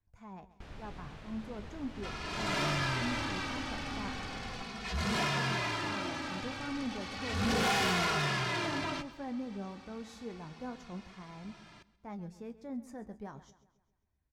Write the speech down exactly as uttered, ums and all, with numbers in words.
太要把工作重点放在工作发展上，很多方面的策略，虽然大部分内容都是老调重弹，但有些政策的表